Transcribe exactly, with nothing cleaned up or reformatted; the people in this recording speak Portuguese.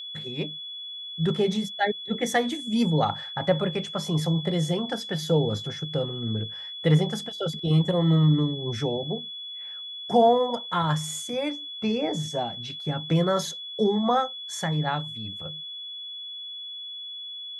morrer do que de sair, do que sair de vivo lá. Até porque, tipo assim, são trezentas pessoas, tô chutando um número, trezentas pessoas que entram num, num jogo com a certeza de que apenas uma sairá viva.